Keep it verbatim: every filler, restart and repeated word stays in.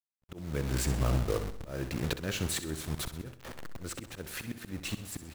dumm, wenn sie es nicht machen würden. Weil die International Series funktioniert und es gibt halt viele, viele Teams, die sich